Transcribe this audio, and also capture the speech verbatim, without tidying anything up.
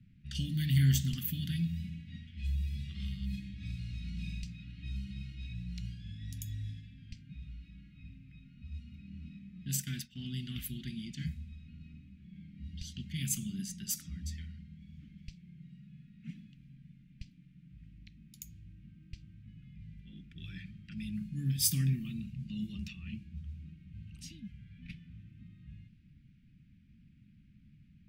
Coleman here is not folding. This guy's probably not folding either. Just looking at some of these discards here. Oh boy. I mean, we're starting to run low on time.